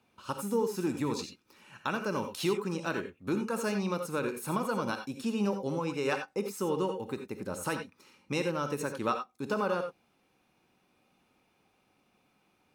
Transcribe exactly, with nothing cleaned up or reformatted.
発動する行事、あなたの記憶にある文化祭にまつわる様々なイキリの思い出やエピソードを送ってください。メールの宛先は歌丸